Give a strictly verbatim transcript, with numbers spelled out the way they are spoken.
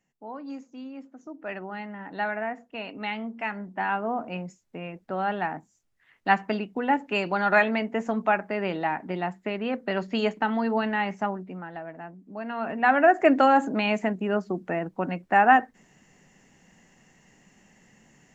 Oye, sí, está súper buena. La verdad es que me ha encantado este, todas las, las películas que, bueno, realmente son parte de la, de la serie, pero sí, está muy buena esa última, la verdad. Bueno, la verdad es que en todas me he sentido súper conectada.